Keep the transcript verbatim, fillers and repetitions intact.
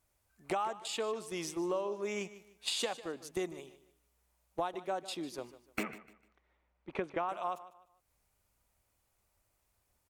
God chose these lowly shepherds, didn't he? Why did God choose them? Because God often